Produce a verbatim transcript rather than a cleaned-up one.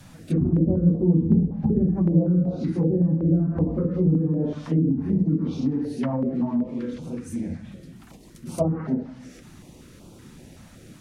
que muitas pessoas podem trabalhar e souberam tirar para problemas em difícil crescimento social e económico desta freguesia. De facto,